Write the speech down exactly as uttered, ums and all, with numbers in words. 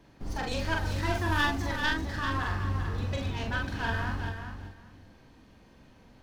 สวัสดีค่ะที่ให้สรานเชิญนั่งค่ะวันนี้เป็นยังไงบ้างคะ